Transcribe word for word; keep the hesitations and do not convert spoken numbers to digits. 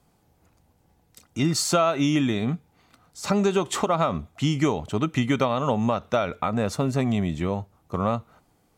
일사이일 님, 상대적 초라함, 비교. 저도 비교당하는 엄마, 딸, 아내, 선생님이죠. 그러나